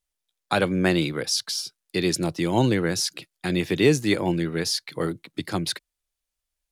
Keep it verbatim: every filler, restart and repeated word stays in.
out of many risks. It is not the only risk. And if it is the only risk or becomes